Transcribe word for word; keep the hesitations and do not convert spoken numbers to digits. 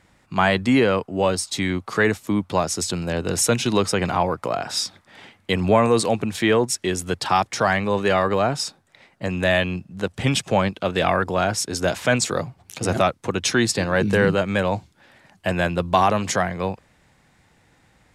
My idea was to create a food plot system there that essentially looks like an hourglass. In one of those open fields is the top triangle of the hourglass, and then the pinch point of the hourglass is that fence row, because yeah. I thought put a tree stand right mm-hmm. there in that middle, and then the bottom triangle